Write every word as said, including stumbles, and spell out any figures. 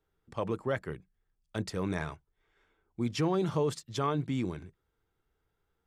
public record, until now. We join host John Biewen